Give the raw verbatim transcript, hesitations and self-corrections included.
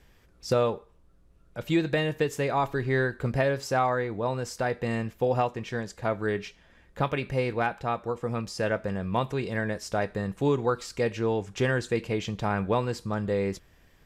So a few of the benefits they offer here: competitive salary, wellness stipend, full health insurance coverage, company paid laptop, work from home setup, and a monthly internet stipend, fluid work schedule, generous vacation time, wellness Mondays,